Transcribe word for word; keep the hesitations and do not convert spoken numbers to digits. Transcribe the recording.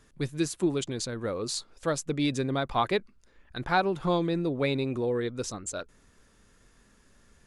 With this foolishness I rose, thrust the beads into my pocket, and paddled home in the waning glory of the sunset.